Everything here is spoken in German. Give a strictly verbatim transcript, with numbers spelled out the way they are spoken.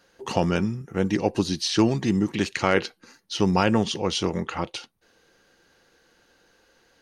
kommen, wenn die Opposition die Möglichkeit zur Meinungsäußerung hat.